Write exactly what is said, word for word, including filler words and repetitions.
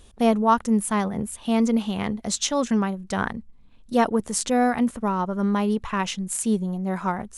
They had walked in silence, hand in hand, as children might have done, yet with the stir and throb of a mighty passion seething in their hearts.